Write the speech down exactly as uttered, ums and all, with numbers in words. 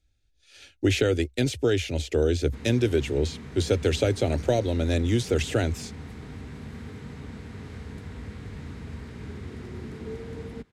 We share the inspirational stories of individuals who set their sights on a problem and then use their strengths